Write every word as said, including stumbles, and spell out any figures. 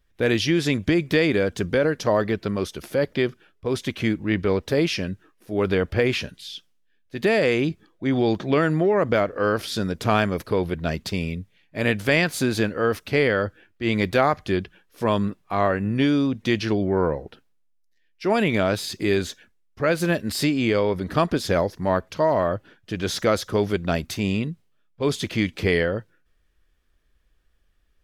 that is using big data to better target the most effective post-acute rehabilitation for their patients. Today, we will learn more about I R Fs in the time of COVID nineteen and advances in I R F care being adopted from our new digital world. Joining us is President and C E O of Encompass Health, Mark Tarr, to discuss COVID nineteen, post-acute care,